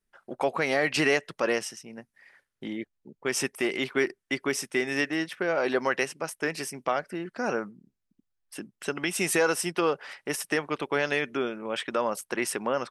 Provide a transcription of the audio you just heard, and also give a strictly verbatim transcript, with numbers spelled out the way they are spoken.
o calcanhar direto, parece, assim, né? E com esse, tê- e com, e- e com esse tênis, ele, tipo, ele amortece bastante esse impacto e, cara, se- sendo bem sincero, assim, tô, esse tempo que eu tô correndo aí, do- eu acho que dá umas três semanas,